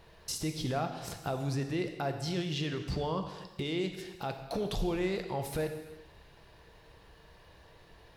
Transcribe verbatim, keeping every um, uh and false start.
qu'il a à vous aider à diriger le point et à contrôler en fait